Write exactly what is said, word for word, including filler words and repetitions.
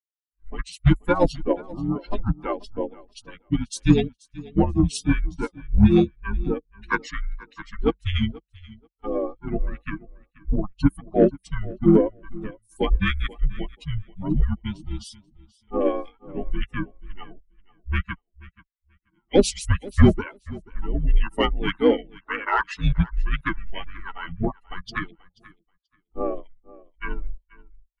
Might just be a thousand dollars or a hundred thousand dollar mistake, but it's still one of those things that will end up catching catching up to you. Uh, it'll make it more difficult to go out and get funding if you want to grow your business. Uh, it'll make it, you know, make it, make it, also just make it feel bad, feel bad, you know, when you're finally like, oh, like, I actually didn't make any money and I worked my tail. Uh, and